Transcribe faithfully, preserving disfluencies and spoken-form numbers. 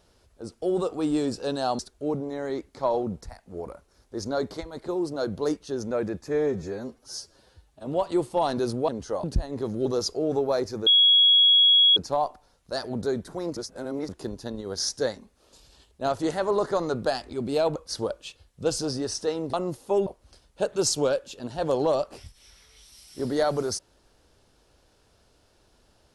is all that we use in our ordinary cold tap water. There's no chemicals, no bleaches, no detergents, and what you'll find is one control tank of water, this all the way to the top. That will do twenty in a minute continuous steam. Now, if you have a look on the back, you'll be able to switch. This is your steam one full. Hit the switch and have a look. You'll be able to